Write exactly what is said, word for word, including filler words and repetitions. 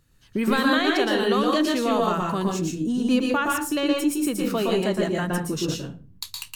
River Niger na the longest river of our country. E dey pass plenty states before e enter the Atlantic Ocean.